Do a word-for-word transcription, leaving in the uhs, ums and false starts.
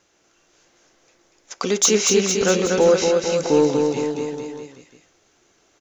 включи фильм про любовь и голуби